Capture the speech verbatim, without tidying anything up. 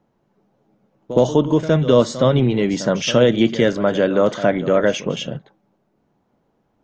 با خود گفتم داستانی می نویسم، شاید یکی از مجلات خریدارش باشد.